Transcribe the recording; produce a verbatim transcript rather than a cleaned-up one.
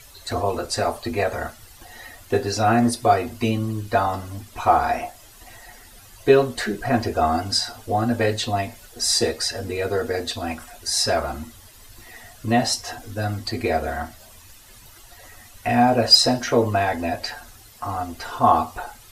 to hold itself together. The design is by Bin Dong Pai. Build two pentagons, one of edge length six and the other of edge length seven. Nest them together. Add a central magnet on top